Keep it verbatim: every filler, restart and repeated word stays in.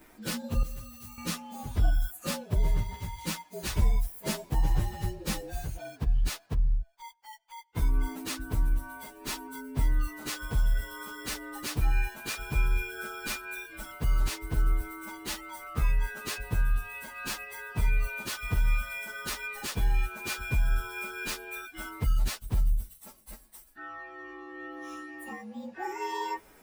Tell me, will you